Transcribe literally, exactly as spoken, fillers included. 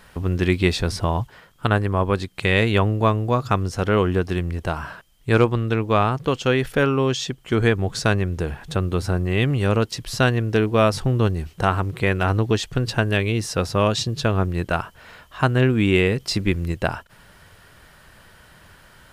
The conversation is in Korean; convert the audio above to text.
분들이 계셔서 하나님 아버지께 영광과 감사를 올려드립니다. 여러분들과 또 저희 펠로우십 교회 목사님들, 전도사님, 여러 집사님들과 성도님 다 함께 나누고 싶은 찬양이 있어서 신청합니다. 하늘 위의 집입니다.